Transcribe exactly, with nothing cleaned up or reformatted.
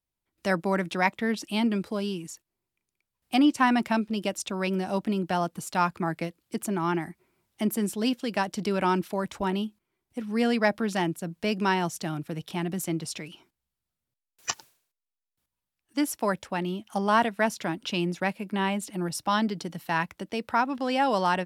their board of directors, and employees. Anytime a company gets to ring the opening bell at the stock market, it's an honor. And since Leafly got to do it on four twenty, it really represents a big milestone for the cannabis industry. This four twenty, a lot of restaurant chains recognized and responded to the fact that they probably owe a lot of